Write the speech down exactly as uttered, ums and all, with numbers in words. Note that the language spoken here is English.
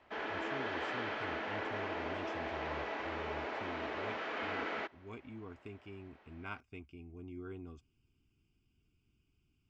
I'm sure there's some kind of internal dimension to that, um, to what you what you are thinking and not thinking when you are in those